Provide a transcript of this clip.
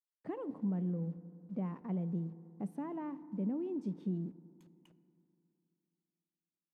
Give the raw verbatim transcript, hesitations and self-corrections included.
karin kumallo da alale, kasala da nauyin jiki.